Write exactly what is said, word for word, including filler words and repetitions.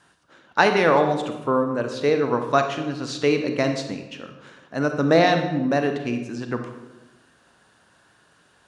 I dare almost affirm that a state of reflection is a state against nature, and that the man who meditates is in a